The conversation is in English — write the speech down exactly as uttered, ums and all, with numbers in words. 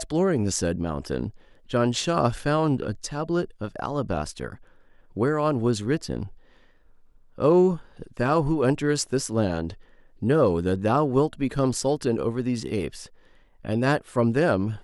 Exploring the said mountain, Janshah found a tablet of alabaster, whereon was written, O thou who enterest this land, know that thou wilt become sultan over these apes, and that from them